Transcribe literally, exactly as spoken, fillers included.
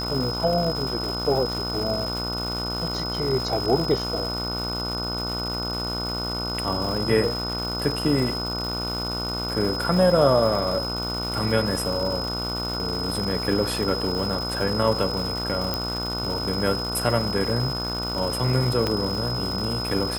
핸드폰을 사용해 본 적이 없어가지고 솔직히 잘 모르겠어요. 아, 이게 특히 그 카메라 방면에서 그 요즘에 갤럭시가 또 워낙 잘 나오다 보니까 뭐 몇몇 사람들은 어 성능적으로는 이미 갤럭시